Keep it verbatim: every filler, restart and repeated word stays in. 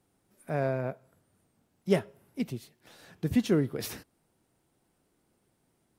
Uh, yeah, it is. The feature request.